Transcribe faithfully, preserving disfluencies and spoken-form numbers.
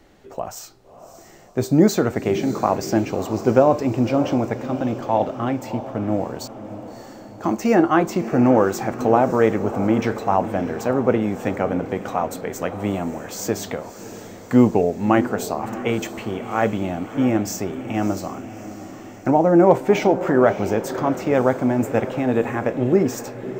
plus. This new certification, Cloud Essentials, was developed in conjunction with a company called ITpreneurs. CompTIA and ITpreneurs have collaborated with the major cloud vendors, everybody you think of in the big cloud space, like VMware, Cisco, Google, Microsoft, H P, I B M, E M C, Amazon. And while there are no official prerequisites, CompTIA recommends that a candidate have at least